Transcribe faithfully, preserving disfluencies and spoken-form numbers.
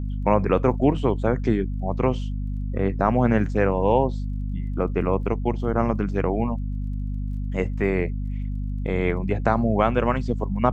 con los del otro curso, sabes que nosotros eh, estábamos en el cero dos y los del otro curso eran los del cero uno. Este, eh, un día estábamos jugando, hermano, y se formó una